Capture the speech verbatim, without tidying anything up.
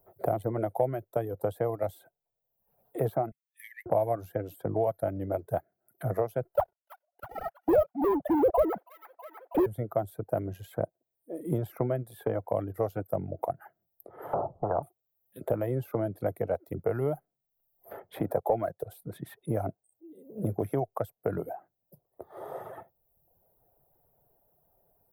Tämä on semmoinen kometta, jota seurasi E S A:n avaruusjärjestön luotaja nimeltä Rosetta. Kiersin kanssa tämmöisessä instrumentissa, joka oli Rosetan mukana. Ja tällä instrumentilla kerättiin pölyä siitä kometosta, siis ihan niin kuin hiukkaspölyä.